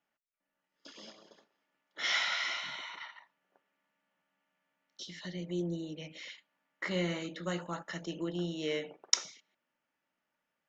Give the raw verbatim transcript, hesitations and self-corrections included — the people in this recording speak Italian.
Ti farei venire. Ok, tu vai qua a categorie.